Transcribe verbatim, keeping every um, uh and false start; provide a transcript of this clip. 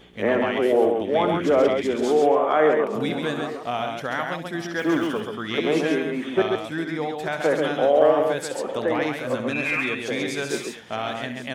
And for one judge in Rhode Island, we've been uh, traveling through Scripture from creation, uh, through the Old Testament, the prophets, the life and the ministry of Jesus, uh, and, and